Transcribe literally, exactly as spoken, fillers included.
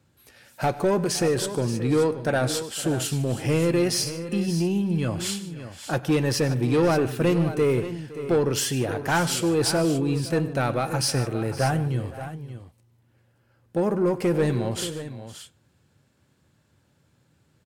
Jacob se escondió tras sus mujeres y niños, a quienes envió al frente por si acaso Esaú intentaba hacerle daño. Por lo que vemos,